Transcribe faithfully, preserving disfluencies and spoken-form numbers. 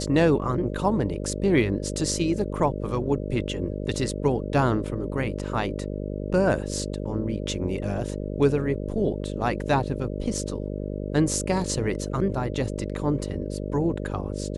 fact no uncommon experience to see the crop of a wood pigeon that is brought down from a great height burst on reaching the earth with a report like that of a pistol and scatter its undigested contents broadcast.